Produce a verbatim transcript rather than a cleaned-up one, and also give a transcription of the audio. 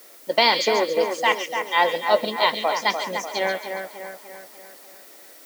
The band chose with saxophone as an opening act for Saxon Spinner.